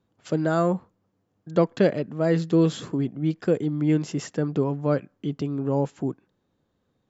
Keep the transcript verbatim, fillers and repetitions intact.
for now doctor advise those with weaker immune system to avoid eating raw food